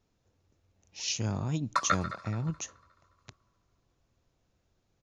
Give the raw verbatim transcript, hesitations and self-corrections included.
Shall I jump out?